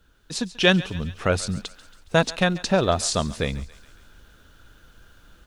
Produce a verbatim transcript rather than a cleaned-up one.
is a gentleman present that can tell us something?